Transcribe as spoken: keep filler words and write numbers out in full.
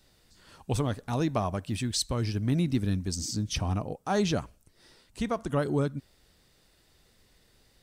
Also, like Alibaba gives you exposure to many dividend businesses in China or Asia. Keep up the great work.